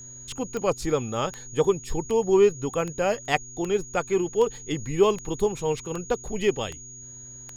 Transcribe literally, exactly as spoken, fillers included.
করতে পারছিলাম না যখন ছোট বইয়ের দোকানটায় এক কোণের তাকের ওপর এই বিরল প্রথম সংস্করণটা খুঁজে পাই।